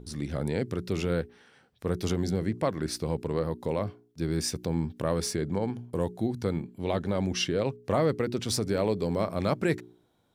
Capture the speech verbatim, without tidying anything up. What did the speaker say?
zlyhanie, pretože, pretože my sme vypadli z toho prvého kola v deväťdesiatom práve siedmom roku. Ten vlak nám ušiel práve preto, čo sa dialo doma a napriek